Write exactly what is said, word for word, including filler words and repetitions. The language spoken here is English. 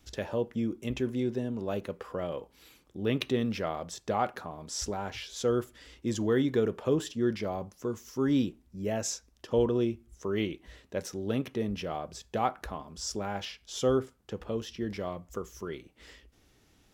to help you interview them like a pro. LinkedInjobs.com slash surf is where you go to post your job for free. Yes, totally free. That's LinkedInjobs.com slash surf to post your job for free.